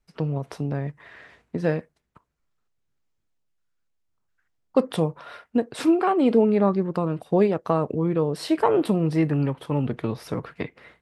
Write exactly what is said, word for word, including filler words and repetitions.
것 같은데, 이제, 그쵸. 근데 순간이동이라기보다는 거의 약간 오히려 시간 정지 능력처럼 느껴졌어요, 그게.